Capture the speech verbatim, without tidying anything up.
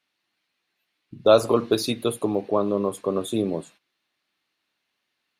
das golpecitos como cuando nos conocimos.